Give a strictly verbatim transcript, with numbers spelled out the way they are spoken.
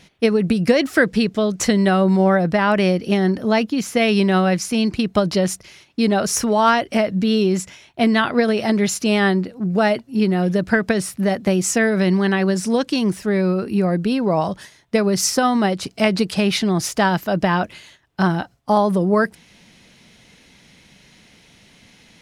it would be good for people to know more about it. And like you say, you know, I've seen people just, you know, swat at bees and not really understand what, you know, the purpose that they serve. And when I was looking through your B-roll, there was so much educational stuff about uh, all the work